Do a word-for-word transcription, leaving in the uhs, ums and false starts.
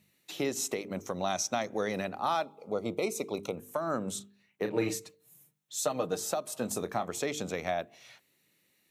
his statement from last night, where in an odd, where he basically confirms at least some of the substance of the conversations they had.